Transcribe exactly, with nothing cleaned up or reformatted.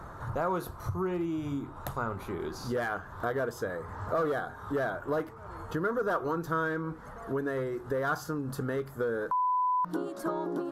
That was pretty clown shoes. Yeah, I gotta say. Oh, yeah, yeah. Like, do you remember that one time when they, they asked them to make the... He told me